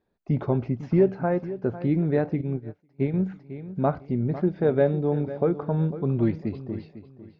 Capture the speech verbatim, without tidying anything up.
Die Kompliziertheit des gegenwärtigen Systems macht die Mittelverwendung vollkommen undurchsichtig.